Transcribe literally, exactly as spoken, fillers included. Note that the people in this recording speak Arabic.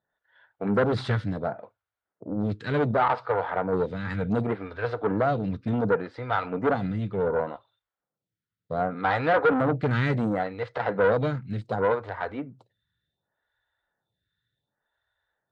ومدرس شافنا بقى، واتقلبت بقى عسكر وحراميه، فاحنا بنجري في المدرسه كلها واتنين مدرسين مع المدير عمالين يجروا ورانا. فمع اننا كنا ممكن عادي يعني نفتح البوابه، نفتح بوابه الحديد.